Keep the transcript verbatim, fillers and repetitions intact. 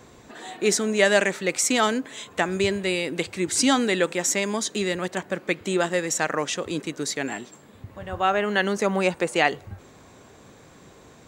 Es un día de reflexión, también de descripción de lo que hacemos y de nuestras perspectivas de desarrollo institucional. Bueno, va a haber un anuncio muy especial.